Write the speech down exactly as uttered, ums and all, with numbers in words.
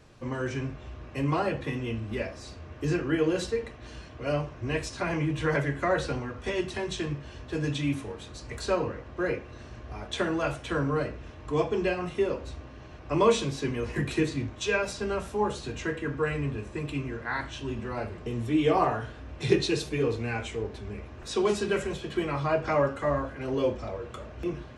immersion? In my opinion, yes. Is it realistic? Well, next time you drive your car somewhere, pay attention to the G-forces. Accelerate, brake, uh, turn left, turn right, go up and down hills. A motion simulator gives you just enough force to trick your brain into thinking you're actually driving. In V R, it just feels natural to me. So what's the difference between a high-powered car and a low-powered car?